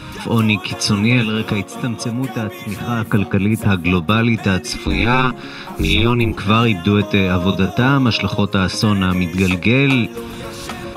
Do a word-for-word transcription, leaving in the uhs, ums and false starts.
עוני קיצוני על רקע הצטמצמות התמיכה הכלכלית הגלובלית הצפויה. מיליונים כבר איבדו את עבודתם, השלכות האסון המתגלגל.